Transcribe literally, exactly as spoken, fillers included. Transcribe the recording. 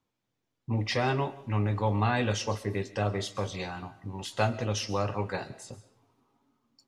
Luciano non negò mai la sua fedeltà a Vespasiano, nonostante la sua arroganza.